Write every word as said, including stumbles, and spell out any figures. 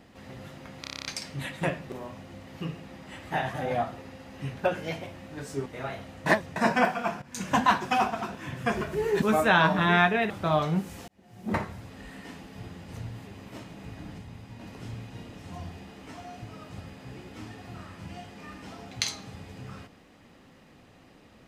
Ayo. Oke. Nesu. Ewa ya. อุตส่าห์หาด้วยตอง